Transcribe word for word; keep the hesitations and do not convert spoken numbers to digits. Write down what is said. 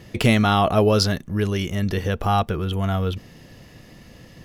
it came out, I wasn't really into hip hop. It was when I was